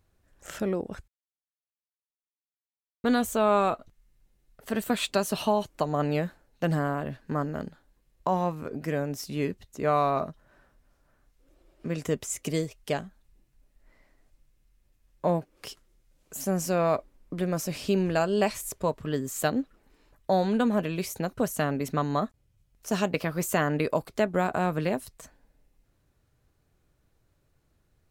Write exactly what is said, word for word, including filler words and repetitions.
Förlåt. Men alltså, för det första så hatar man ju den här mannen. Avgrundsdjupt. Jag vill typ skrika. Och sen så blir man så himla less på polisen. Om de hade lyssnat på Sandys mamma så hade kanske Sandy och Deborah överlevt.